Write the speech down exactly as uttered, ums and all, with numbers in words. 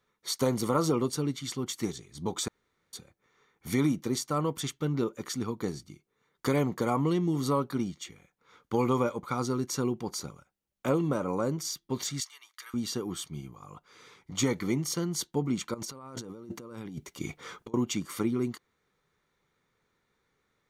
Stenz vrazil do cely číslo čtyři z boxe. Vilí Tristano přišpendlil Exleyho ke zdi. Krem Kramli mu vzal klíče. Poldové obcházeli celu po celé. Elmer Lenz, potřísněný krví, se usmíval. Jack Vincenz poblíž kanceláře velitele hlídky. Poručík Freeling